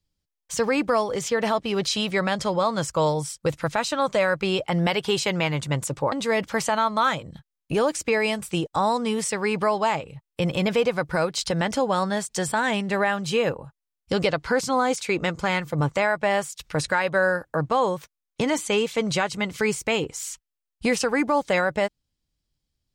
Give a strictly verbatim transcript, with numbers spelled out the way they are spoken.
Cerebral is here to help you achieve your mental wellness goals with professional therapy and medication management support. one hundred percent online. You'll experience the all-new Cerebral Way, an innovative approach to mental wellness designed around you. You'll get a personalized treatment plan from a therapist, prescriber, or both in a safe and judgment-free space. Your Cerebral therapist